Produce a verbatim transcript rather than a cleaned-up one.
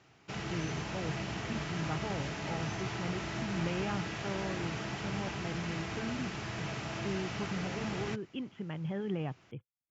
Øh, hvor filmen var hård, og hvis man ikke kunne lære, så, så måtte man følge øh, på den hårde måde, indtil man havde lært det.